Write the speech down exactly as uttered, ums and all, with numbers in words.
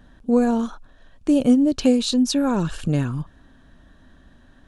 Well, the invitations are off now.